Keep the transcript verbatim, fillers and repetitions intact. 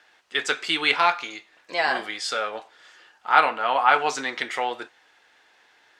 it's a Pee Wee hockey yeah. movie, so I don't know. I wasn't in control of the